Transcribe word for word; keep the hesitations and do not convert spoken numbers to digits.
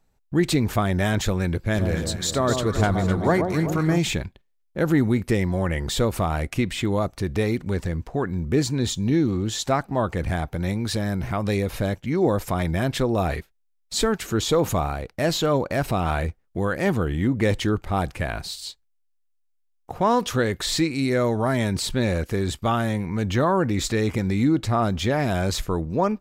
Reaching financial independence starts with having the right information. Every weekday morning, SoFi keeps you up to date with important business news, stock market happenings, and how they affect your financial life. Search for SoFi, S O F I, wherever you get your podcasts. Qualtrics C E O Ryan Smith is buying majority stake in the Utah Jazz for one